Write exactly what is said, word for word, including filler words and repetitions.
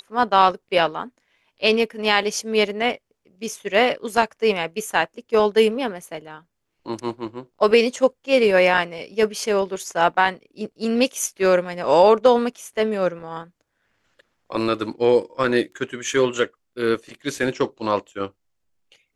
kısma dağlık bir alan. En yakın yerleşim yerine bir süre uzaktayım yani bir saatlik yoldayım ya mesela. Hı hı hı hı. O beni çok geriyor yani. Ya bir şey olursa ben in- inmek istiyorum hani orada olmak istemiyorum o an. Anladım. O hani kötü bir şey olacak e, fikri seni çok bunaltıyor.